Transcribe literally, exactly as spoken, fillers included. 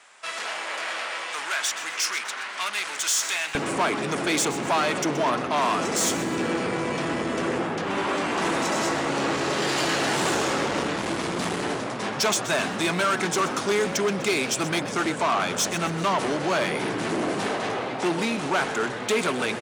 The rest retreat, unable to stand and fight in the face of five to one odds. Just then, the Americans are cleared to engage the MiG thirty-fives in a novel way. The lead Raptor data link